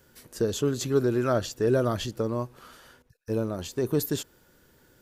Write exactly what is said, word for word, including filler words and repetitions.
Cioè, sono il ciclo delle rinascite, è la nascita, no? È la nascita. E queste